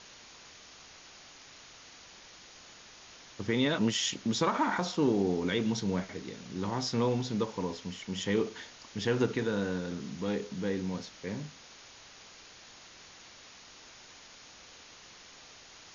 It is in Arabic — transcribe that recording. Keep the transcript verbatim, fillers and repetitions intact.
رافينيا مش بصراحة حاسه لعيب موسم واحد، يعني اللي هو حاسس ان هو الموسم ده خلاص مش مش هي... مش هيفضل كده باقي باقي المواسم، فاهم؟